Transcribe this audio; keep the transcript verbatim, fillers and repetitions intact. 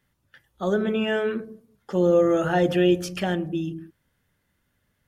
Aluminum chlorohydrate can be